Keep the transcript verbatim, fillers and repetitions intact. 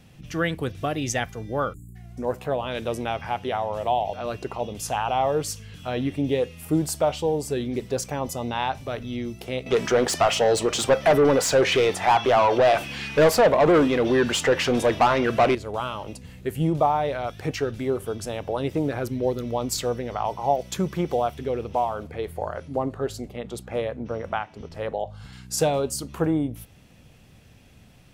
drink with buddies after work. North Carolina doesn't have happy hour at all. I like to call them sad hours. Uh, you can get food specials, so you can get discounts on that, but you can't get drink specials, which is what everyone associates happy hour with. They also have other, you know, weird restrictions like buying your buddies around. If you buy a pitcher of beer, for example, anything that has more than one serving of alcohol, two people have to go to the bar and pay for it. One person can't just pay it and bring it back to the table. So it's a pretty